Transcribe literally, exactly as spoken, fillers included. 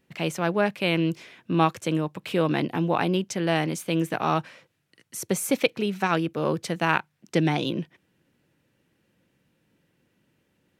Okay, so I work in marketing or procurement, and what I need to learn is things that are specifically valuable to that domain.